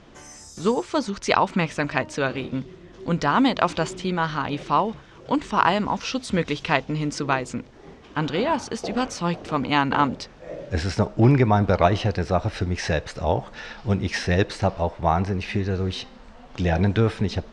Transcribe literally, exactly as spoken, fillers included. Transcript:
So versucht sie Aufmerksamkeit zu erregen und damit auf das Thema H I V und vor allem auf Schutzmöglichkeiten hinzuweisen. Andreas ist überzeugt vom Ehrenamt. Es ist eine ungemein bereicherte Sache für mich selbst auch. Und ich selbst habe auch wahnsinnig viel dadurch lernen dürfen. Ich habe